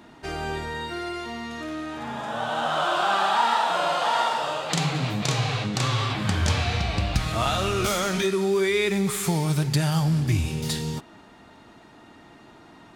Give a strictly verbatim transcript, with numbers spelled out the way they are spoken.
I learned it waiting for the downbeat.